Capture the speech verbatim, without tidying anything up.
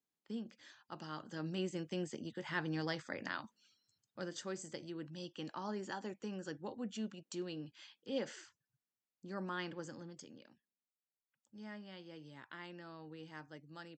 think about the amazing things that you could have in your life right now, or the choices that you would make and all these other things. Like, what would you be doing if your mind wasn't limiting you? Yeah, yeah, yeah, yeah. I know we have like money